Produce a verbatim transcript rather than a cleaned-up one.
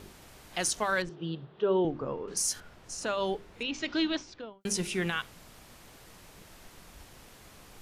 as far as the dough goes. So basically with scones, if you're not